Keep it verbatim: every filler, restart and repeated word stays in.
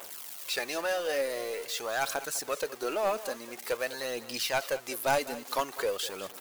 כשאני אומר שהוא היה אחת הסיבות הגדולות, אני מתכוון לגישת ה-divide and conquer שלו.